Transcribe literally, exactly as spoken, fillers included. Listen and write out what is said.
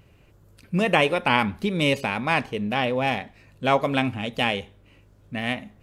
เมื่อใดก็ตามที่เมย์สามารถเห็นได้ว่าเรากำลังหายใจนะ